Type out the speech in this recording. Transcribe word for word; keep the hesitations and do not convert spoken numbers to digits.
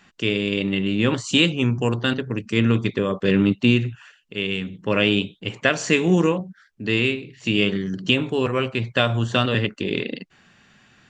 que en el idioma sí es importante porque es lo que te va a permitir eh, por ahí estar seguro de si el tiempo verbal que estás usando es el que